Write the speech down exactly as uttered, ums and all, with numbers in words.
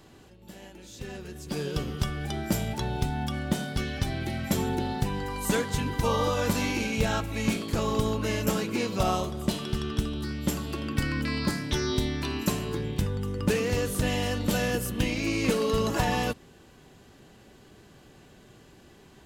Searching for the Afikomen oi gewalt. This endless meal has